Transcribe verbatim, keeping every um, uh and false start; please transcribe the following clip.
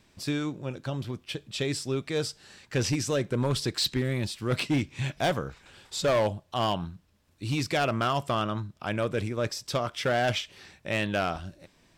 too when it comes with Ch- Chase Lucas, because he's like the most experienced rookie ever. So um, he's got a mouth on him. I know that he likes to talk trash, and uh,